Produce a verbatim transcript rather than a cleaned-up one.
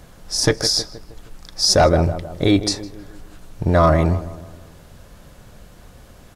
six, seven, eight, nine,